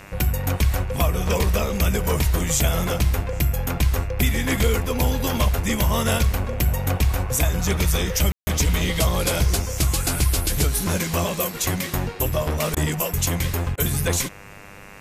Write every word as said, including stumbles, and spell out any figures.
Vardı oradan hadi boş kuşağına. Birini gördüm oldum hap divane. Zence kızı kömür kimi gane. Gözleri bağlam kimi, o dağları bal kimi. Özdeşim